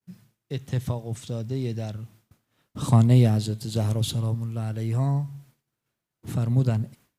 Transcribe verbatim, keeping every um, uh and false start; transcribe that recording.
اتفاق افتاده در خانه حضرت زهرا سلام الله علیها فرمودن